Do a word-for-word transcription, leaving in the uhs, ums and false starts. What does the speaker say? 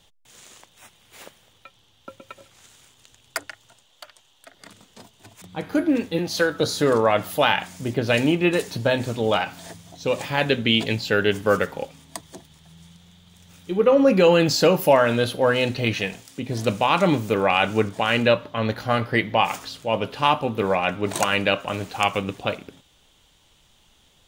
I couldn't insert the sewer rod flat because I needed it to bend to the left, so it had to be inserted vertical. It would only go in so far in this orientation because the bottom of the rod would bind up on the concrete box while the top of the rod would bind up on the top of the pipe.